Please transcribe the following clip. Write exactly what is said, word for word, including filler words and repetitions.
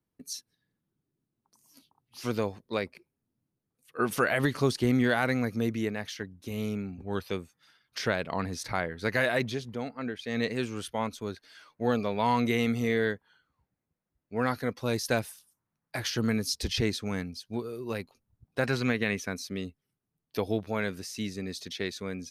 for the like or for every close game, you're adding like maybe an extra game worth of tread on his tires. Like I, I just don't understand it. His response was, we're in the long game here. We're not going to play Steph extra minutes to chase wins. Like that doesn't make any sense to me. The whole point of the season is to chase wins.